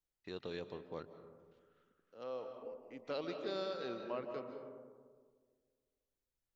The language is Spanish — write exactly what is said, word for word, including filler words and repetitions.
Sigo todavía por cuál. Ah, itálica es marca,